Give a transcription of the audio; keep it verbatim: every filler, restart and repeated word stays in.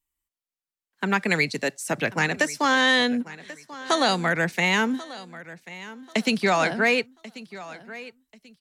I'm not going to read you the subject line of this one. Hello, murder fam. Hello, murder fam. I think you all are great. I think you all are great. I think